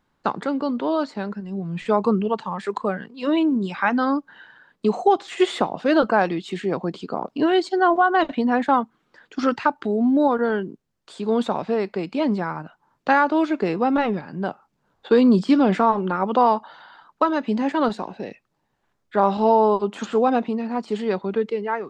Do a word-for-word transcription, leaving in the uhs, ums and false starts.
想挣更多的钱，肯定我们需要更多的唐氏客人，因为你还能，你获取小费的概率其实也会提高，因为现在外卖平台上，就是它不默认提供小费给店家的，大家都是给外卖员的，所以你基本上拿不到外卖平台上的小费，然后就是外卖平台它其实也会对店家有